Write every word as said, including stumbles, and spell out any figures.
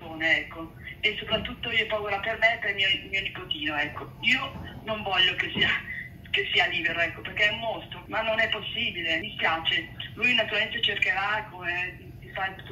ecco, e soprattutto io ho paura per me e per mio, mio nipotino, ecco. Io non voglio che sia, che sia libero, ecco, perché è un mostro, ma non è possibile, mi spiace. Lui naturalmente cercherà come di fare